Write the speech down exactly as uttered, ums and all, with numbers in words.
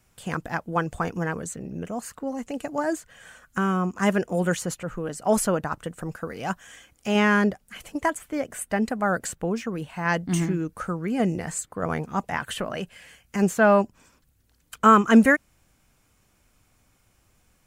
camp at one point when I was in middle school, I think it was. Um, I have an older sister who is also adopted from Korea. And I think that's the extent of our exposure we had mm-hmm. to Koreanness growing up, actually. And so um, I'm very